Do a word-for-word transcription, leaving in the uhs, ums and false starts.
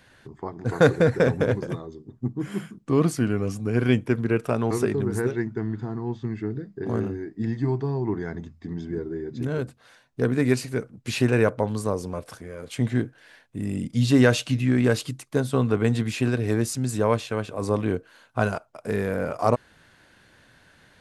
Farklı farklı renkler almamız lazım. Doğru söylüyorsun aslında. Her renkten birer tane olsa Tabii tabii, her elimizde. renkten bir tane olsun şöyle. Aynen. Ee, ilgi odağı olur yani gittiğimiz bir yerde gerçekten. Evet. Ya bir de gerçekten bir şeyler yapmamız lazım artık ya. Çünkü e, iyice yaş gidiyor. Yaş gittikten sonra da bence bir şeylere hevesimiz yavaş yavaş azalıyor. Hani e,